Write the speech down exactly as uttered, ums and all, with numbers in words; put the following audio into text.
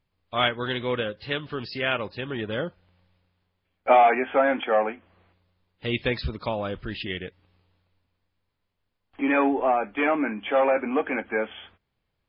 All right, we're going to go to Tim from Seattle. Tim, are you there? Uh, yes, I am, Charlie. Hey, thanks for the call. I appreciate it. You know, uh, Dim and Charlie, I've been looking at this.